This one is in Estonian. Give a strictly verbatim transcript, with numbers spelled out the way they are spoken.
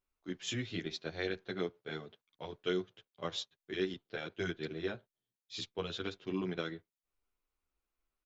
Kui psüühiliste häiretega õppejõud, autojuht, arst või ehitaja tööd ei leia, siis pole sellest hullu midagi.